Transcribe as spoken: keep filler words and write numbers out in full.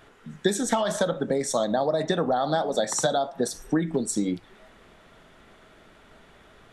this is how I set up the baseline. Now what I did around that was I set up this frequency